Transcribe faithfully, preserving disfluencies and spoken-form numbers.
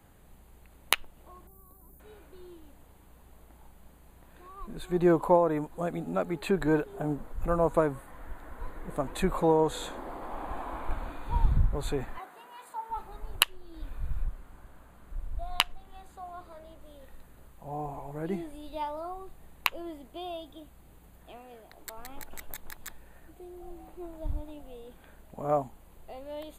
This video quality might be not be too good. I'm, I don't know if I've if I'm too close. We'll see. I think I saw a honeybee. Yeah, I think I saw a honeybee. Oh, already? It was yellow. It was big. And it was black. I think it was a honeybee. Wow. I really